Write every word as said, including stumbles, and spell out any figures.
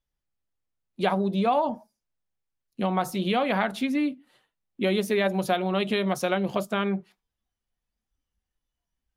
یهودیا یا مسیحیا یا هر چیزی، یا یه سری از مسلمانایی که مثلا میخواستن